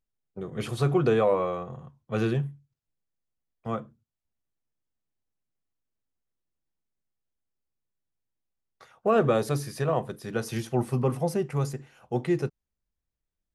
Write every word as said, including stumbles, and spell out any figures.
Donc, et je trouve ça cool d'ailleurs. euh, Vas-y, vas-y. Ouais. Ouais, bah ça, c'est c'est là en fait. C'est là, c'est juste pour le football français, tu vois. C'est ok, t'as